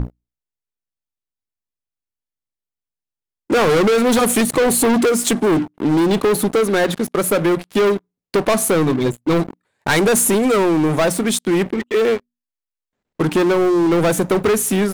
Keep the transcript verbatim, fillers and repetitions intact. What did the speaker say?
Não, eu mesmo já fiz consultas, tipo, mini consultas médicas pra saber o que, que eu tô passando, mas não, ainda assim não, não vai substituir porque, porque não, não vai ser tão preciso